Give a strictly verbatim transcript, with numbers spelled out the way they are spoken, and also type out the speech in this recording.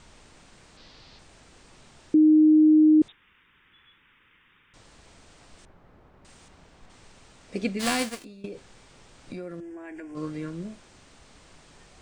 Peki Dilay da iyi yorumlarda bulunuyor mu?